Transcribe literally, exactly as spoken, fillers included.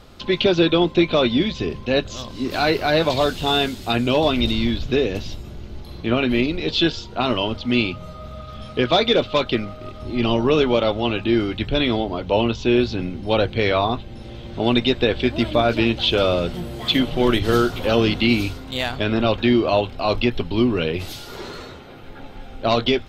It's because I don't think I'll use it. That's oh. I, I have a hard time. I know I'm going to use this. You know what I mean? It's just, I don't know, it's me. If I get a fucking, you know, really what I want to do, depending on what my bonus is and what I pay off, I want to get that fifty-five inch uh, two forty hertz L E D. Yeah. And then I'll do, I'll, I'll get the Blu-ray. I'll get